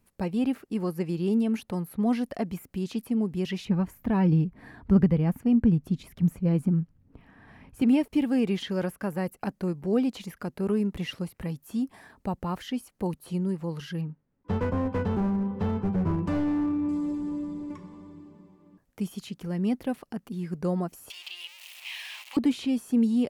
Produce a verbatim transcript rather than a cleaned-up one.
поверив его заверениям, что он сможет обеспечить им убежище в Австралии благодаря своим политическим связям. Семья впервые решила рассказать о той боли, через которую им пришлось пройти, попавшись в паутину его лжи. Тысячи километров от их дома в Сирии. Будущее семьи